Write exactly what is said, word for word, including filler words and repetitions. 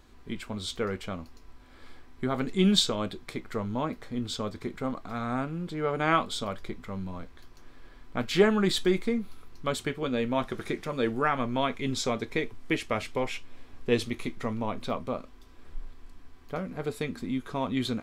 Each one is a stereo channel. You have an inside kick drum mic, inside the kick drum, and you have an outside kick drum mic. Now generally speaking, most people when they mic up a kick drum, they ram a mic inside the kick, bish bash bosh, there's my kick drum mic'd up. But don't ever think that you can't use an